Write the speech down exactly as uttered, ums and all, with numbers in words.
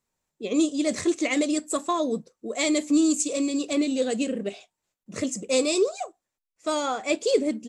يعني الا دخلت العمليه التفاوض وانا في نيتي انني انا اللي غادي نربح، دخلت بانانيه، فاكيد هاد